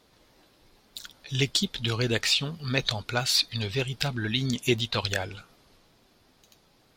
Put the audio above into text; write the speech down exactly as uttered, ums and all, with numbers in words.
L'équipe de rédaction met en place une véritable ligne éditoriale.